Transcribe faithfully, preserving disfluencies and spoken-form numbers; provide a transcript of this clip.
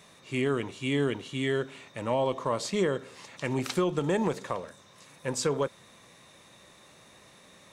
here and here and here and all across here, and we filled them in with color. And so what